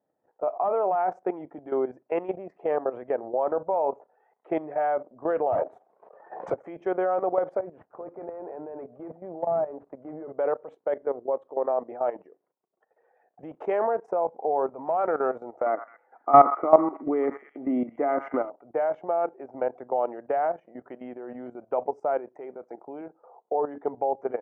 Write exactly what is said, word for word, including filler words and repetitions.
The other last thing you could do is any of these cameras, again, one or both, can have grid lines. It's a feature there on the website. Just click it in, and then it gives you lines to give you a better perspective of what's going on behind you. The camera itself, or the monitors, in fact, uh, come with the dash mount. The dash mount is meant to go on your dash. You could either use a double-sided tape that's included, or you can bolt it in.